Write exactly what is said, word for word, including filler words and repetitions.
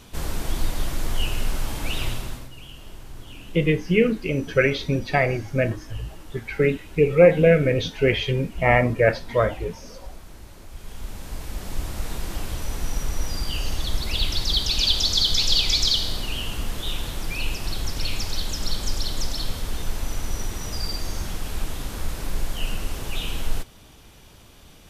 It is used in traditional Chinese medicine to treat irregular menstruation and gastritis.